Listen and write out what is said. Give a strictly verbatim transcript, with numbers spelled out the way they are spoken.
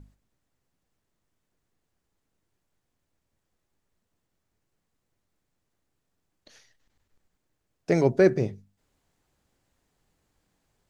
Tengo Pepe.